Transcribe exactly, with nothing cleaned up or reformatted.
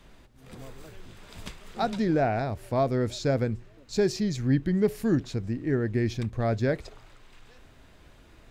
Abdillah, a father of seven, says he's reaping the fruits of the irrigation project.